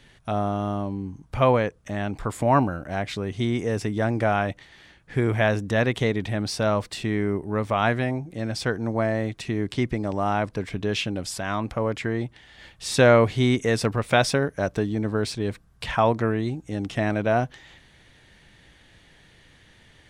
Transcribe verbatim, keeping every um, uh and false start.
um, poet and performer, actually. He is a young guy who has dedicated himself to reviving in a certain way, to keeping alive the tradition of sound poetry. So he is a professor at the University of Calgary in Canada.